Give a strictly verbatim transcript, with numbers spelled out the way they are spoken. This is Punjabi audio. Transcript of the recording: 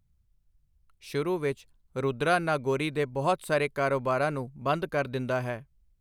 ਸ਼ੁਰੂ ਵਿੱਚ, ਰੁਦਰਾ ਨਾਗੋਰੀ ਦੇ ਬਹੁਤ ਸਾਰੇ ਕਾਰੋਬਾਰਾਂ ਨੂੰ ਬੰਦ ਕਰ ਦਿੰਦਾ ਹੈ।